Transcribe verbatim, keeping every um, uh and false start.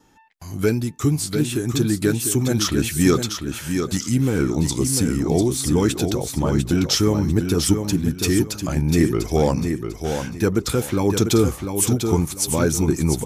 Wenn die künstliche Intelligenz zu menschlich wird, die E-Mail unseres C E Os leuchtete auf meinem Bildschirm mit der Subtilität ein Nebelhorn. Der Betreff lautete zukunftsweisende Innovation.